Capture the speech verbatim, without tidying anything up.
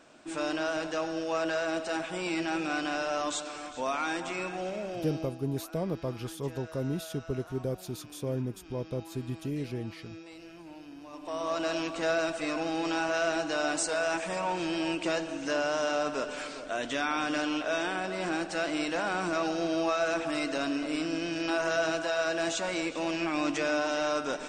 Президент Афганистана также создал комиссию по ликвидации сексуальной эксплуатации детей и женщин.